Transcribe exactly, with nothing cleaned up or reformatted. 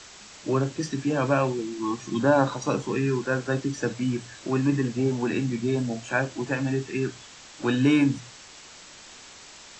وركزت فيها بقى و- وده خصائصه ايه، وده ازاي تكسب بيه، والميدل جيم والاند جيم ومش عارف وتعمل ايه في ايه، واللينز